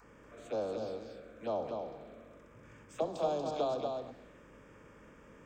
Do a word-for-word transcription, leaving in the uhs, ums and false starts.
says no. Sometimes God